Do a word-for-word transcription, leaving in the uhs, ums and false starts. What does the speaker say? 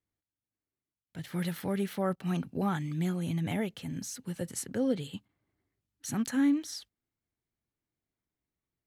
But for the forty-four point one million Americans with a disability, sometimes